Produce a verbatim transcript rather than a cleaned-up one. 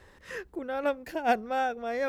กูน่ารำคาญมากไหม